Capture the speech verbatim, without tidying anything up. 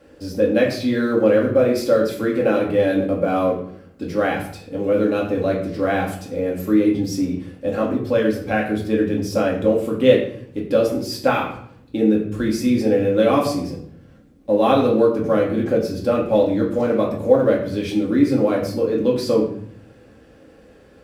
is that next year, when everybody starts freaking out again about the draft and whether or not they like the draft and free agency and how many players the Packers did or didn't sign, don't forget, it doesn't stop in the preseason and in the offseason. A lot of the work that Brian Gutekunst has done, Paul, to your point about the cornerback position, the reason why it's, it looks so